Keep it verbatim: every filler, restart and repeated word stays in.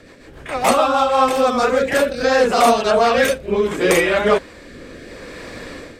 Ah, ma requête trésor d'avoir épousé un gars.